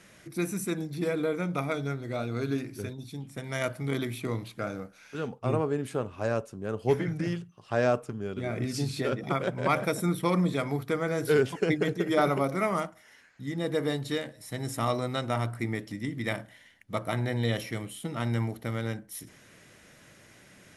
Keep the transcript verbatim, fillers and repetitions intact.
Filtresi senin ciğerlerden daha önemli galiba. Öyle senin için, senin hayatında öyle bir şey olmuş galiba. Hocam Evet. araba benim şu an hayatım. Yani hobim değil, hayatım yani Ya benim için ilginç şu geldi. an. Ha, markasını sormayacağım. Muhtemelen Evet. çok kıymetli bir arabadır ama yine de bence senin sağlığından daha kıymetli değil. Bir de bak annenle yaşıyormuşsun. Annen muhtemelen